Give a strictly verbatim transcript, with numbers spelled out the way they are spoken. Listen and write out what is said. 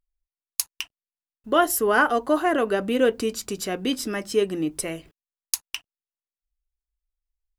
Boswa ok oheroga biro tich tich abich machiegni te.